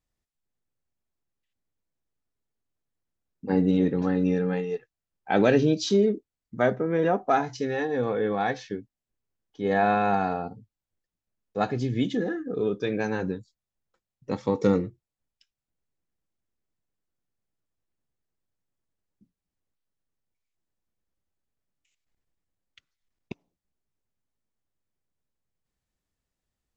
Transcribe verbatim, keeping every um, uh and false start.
Maneiro, maneiro, maneiro. Agora a gente vai para a melhor parte, né? Eu, eu acho que é a placa de vídeo, né? Ou eu tô enganada? Tá faltando.